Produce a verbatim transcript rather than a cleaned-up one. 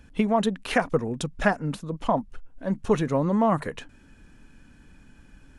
He wanted capital to patent the pump and put it on the market.